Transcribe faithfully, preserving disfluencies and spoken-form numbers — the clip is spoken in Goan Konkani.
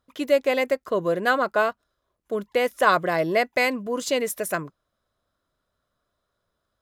कितें केलें तें खबर ना म्हाका, पूण तें चाबडायल्लें पेन बुरशें दिसता सामकें.